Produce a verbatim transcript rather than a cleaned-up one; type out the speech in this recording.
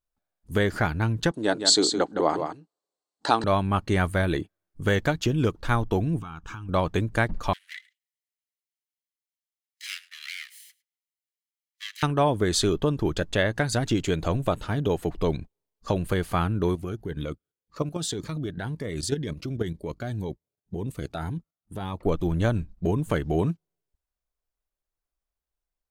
về khả năng chấp nhận sự độc đoán, thang đo Machiavelli về các chiến lược thao túng và thang đo tính cách thang đo về sự tuân thủ chặt chẽ các giá trị truyền thống và thái độ phục tùng, không phê phán đối với quyền lực, không có sự khác biệt đáng kể giữa điểm trung bình của cai ngục bốn phẩy tám và của tù nhân bốn phẩy bốn.